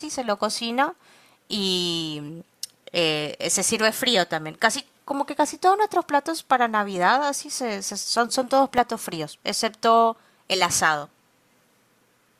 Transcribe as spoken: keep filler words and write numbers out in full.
se lo cocina y eh, se sirve frío también. Casi, como que casi todos nuestros platos para Navidad así se, se- son, son todos platos fríos, excepto el asado.